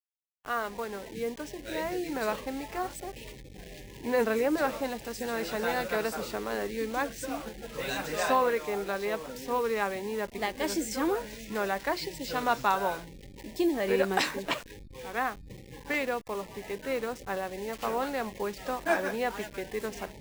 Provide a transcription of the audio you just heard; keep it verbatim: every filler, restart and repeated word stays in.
Ah, bueno, y entonces de ahí me bajé en mi casa. En realidad me bajé en la estación Avellaneda, que ahora se llama Darío y Maxi, sobre, que en realidad sobre Avenida Piquetero. ¿La calle se llama? No, la calle se llama Pavón. ¿Y quién es Darío pero, y Maxi? Pará, pero por los piqueteros a la Avenida Pavón le han puesto Avenida Piqueteros